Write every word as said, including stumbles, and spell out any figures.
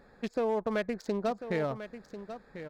It's a automatic sync up here.